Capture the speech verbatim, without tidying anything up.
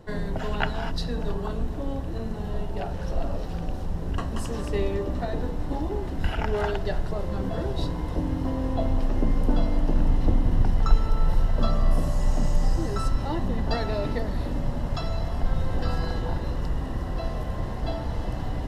We're going out to the one pool in the yacht club. This is a private pool for yacht club members. It's awfully bright out here.